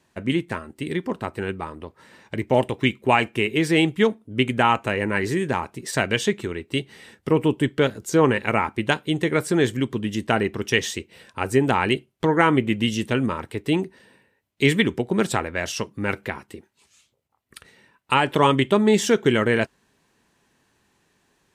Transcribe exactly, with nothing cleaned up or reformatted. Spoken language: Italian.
abilitanti riportati nel bando. Riporto qui qualche esempio: big data e analisi di dati, cyber security, prototipazione rapida, integrazione e sviluppo digitale dei processi aziendali, programmi di digital marketing e sviluppo commerciale verso mercati. Altro ambito ammesso è quello relativo